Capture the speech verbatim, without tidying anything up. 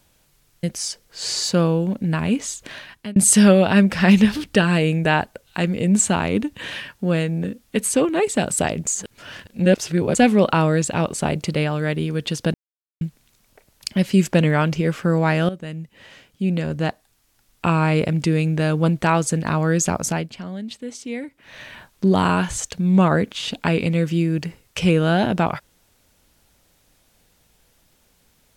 It's so nice. And so I'm kind of dying that I'm inside when it's so nice outside. Several hours outside today already, which has been, if you've been around here for a while, then you know that I am doing the one thousand hours outside challenge this year. Last March, I interviewed Kayla about